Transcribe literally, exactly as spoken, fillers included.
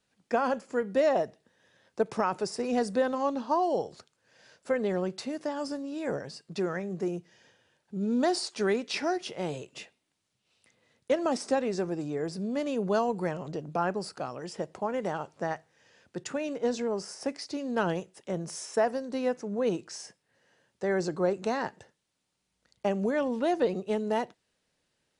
God forbid. The prophecy has been on hold for nearly two thousand years during the Mystery Church Age. In my studies over the years, many well-grounded Bible scholars have pointed out that between Israel's sixty-ninth and seventieth weeks, there is a great gap. And we're living in that